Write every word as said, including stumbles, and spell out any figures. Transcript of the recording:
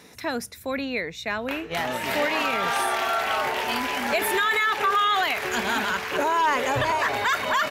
Toast forty years, shall we? Yes. forty years. It's non-alcoholic. Good, okay.